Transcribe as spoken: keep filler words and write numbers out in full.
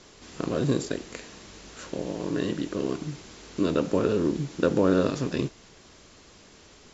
but this is like for many people one no the boiler room the boiler or something